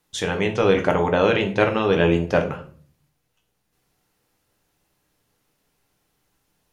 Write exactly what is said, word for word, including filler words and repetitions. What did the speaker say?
Funcionamiento del carburador interno de la linterna.